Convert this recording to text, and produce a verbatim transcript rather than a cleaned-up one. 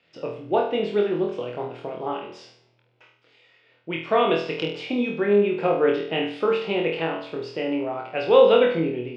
of what things really looked like on the front lines. We promise to continue bringing you coverage and first-hand accounts from Standing Rock, as well as other communities